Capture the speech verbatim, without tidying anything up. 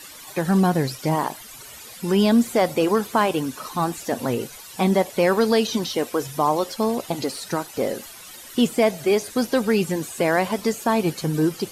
After her mother's death, Liam said they were fighting constantly and that their relationship was volatile and destructive. He said this was the reason Sarah had decided to move to